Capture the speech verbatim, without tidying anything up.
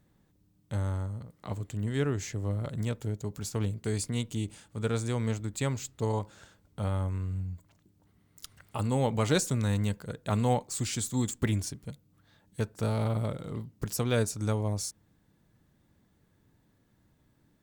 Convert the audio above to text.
А вот у неверующего нету этого представления. То есть некий водораздел между тем, что эм, оно божественное, некое, оно существует в принципе. Это представляется для вас